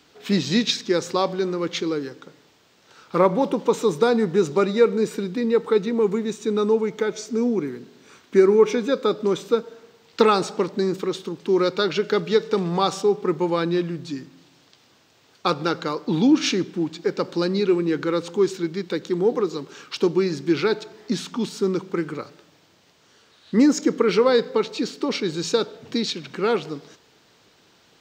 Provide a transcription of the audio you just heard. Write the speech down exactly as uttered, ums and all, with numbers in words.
физически ослабленного человека. Работу по созданию безбарьерной среды необходимо вывести на новый качественный уровень. В первую очередь это относится к транспортной инфраструктуре, а также к объектам массового пребывания людей. Однако лучший путь – это планирование городской среды таким образом, чтобы избежать искусственных преград. В Минске проживает почти сто шестьдесят тысяч граждан.